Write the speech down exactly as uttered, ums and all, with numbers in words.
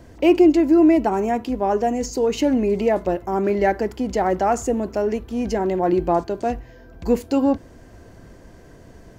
एक इंटरव्यू में दानिया की वालदा ने सोशल मीडिया पर आमिर लियाकत की जायदाद से मुतल्लिक की जाने वाली बातों पर गुफ्तगू